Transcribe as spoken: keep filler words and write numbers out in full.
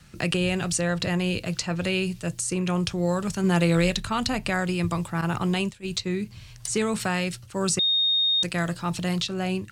again observed any activity that seemed untoward within that area, to contact Gardaí in Buncrana on nine three two, zero five four zero, the Garda Confidential line,